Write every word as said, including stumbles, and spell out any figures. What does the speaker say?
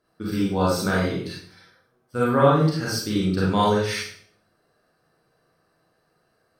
The movie was made. The ride has been demolished.